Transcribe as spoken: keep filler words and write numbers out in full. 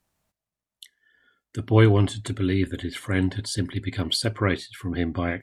The boy wanted to believe that his friend had simply become separated from him by accident.